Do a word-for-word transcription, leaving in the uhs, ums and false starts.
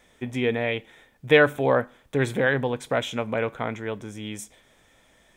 the D N A. Therefore, there's variable expression of mitochondrial disease.